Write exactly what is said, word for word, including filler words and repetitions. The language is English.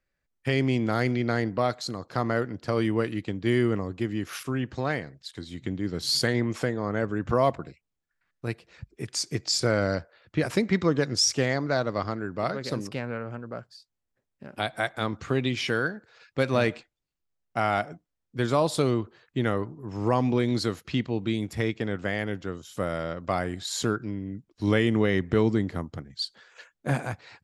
pay me ninety-nine bucks and I'll come out and tell you what you can do, and I'll give you free plans because you can do the same thing on every property. Like it's, it's, uh, I think people are getting scammed out of a hundred bucks. Getting scammed out of a hundred bucks. Yeah. I, I, I'm pretty sure, but yeah. like, uh, there's also, you know, rumblings of people being taken advantage of uh, by certain laneway building companies. Uh,